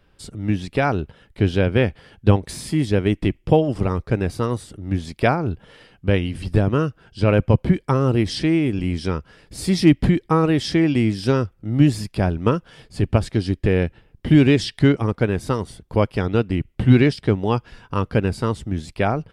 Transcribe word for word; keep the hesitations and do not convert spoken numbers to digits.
musicale que j'avais. Donc, si j'avais été pauvre en connaissances musicales, bien évidemment, j'aurais pas pu enrichir les gens. Si j'ai pu enrichir les gens musicalement, c'est parce que j'étais plus riche qu'eux en connaissances. Quoi qu'il y en a des plus riches que moi en connaissances musicales,